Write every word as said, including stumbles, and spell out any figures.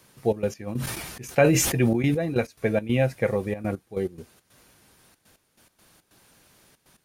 Su población está distribuida en las pedanías que rodean al pueblo.